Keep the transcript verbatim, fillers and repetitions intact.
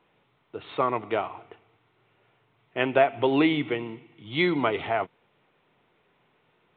the Son of God, and that believing you may have